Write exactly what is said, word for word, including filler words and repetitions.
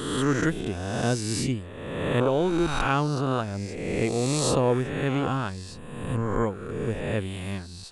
Thrifty as the sea, and all the pounds of land, they only saw with heavy eyes, and wrote with heavy hands.